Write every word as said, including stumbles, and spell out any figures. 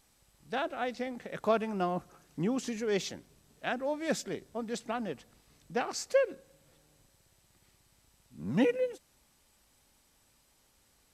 That, I think, according now, new situation, and obviously on this planet, there are still millions